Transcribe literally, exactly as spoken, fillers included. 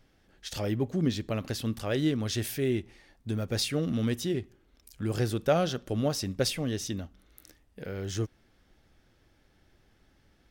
Je travaille beaucoup, mais je n'ai pas l'impression de travailler. Moi, j'ai fait de ma passion mon métier. Le réseautage, pour moi, c'est une passion, Yacine. Euh, je